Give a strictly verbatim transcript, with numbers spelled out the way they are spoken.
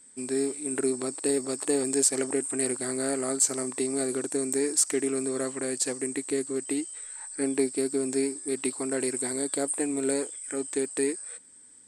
வந்து இன்று birthday birthday வந்து செலிப்ரேட் பண்ணியிருக்காங்க லால் சலாம் டீம். அதுக்கடுத்து வந்து ஸ்கெடியூல் வந்து வராப்பட ஆச்சு அப்படின்ட்டு கேக் வெட்டி ரெண்டு கேக்கு வந்து வெட்டி கொண்டாடி இருக்காங்க. கேப்டன் மில்லர் இருபத்தி எட்டு